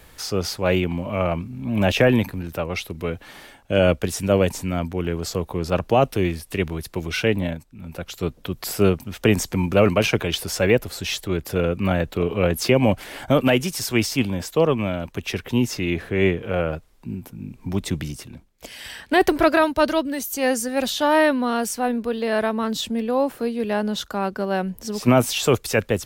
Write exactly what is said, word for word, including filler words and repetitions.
со своим э, начальником для того, чтобы э, претендовать на более высокую зарплату и требовать повышения. Так что тут, в принципе, довольно большое количество советов существует э, на эту э, тему. Но найдите свои сильные стороны, подчеркните их и э, будьте убедительны. На этом программу «Подробности» завершаем. С вами были Роман Шмелев и Юлиана Шкагала. Звук... семнадцать часов пятьдесят пять